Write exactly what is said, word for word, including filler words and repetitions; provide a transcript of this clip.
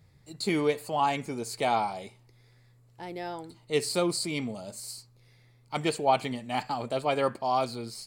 to it flying through the sky. I know. It's so seamless. I'm just watching it now. That's why there are pauses.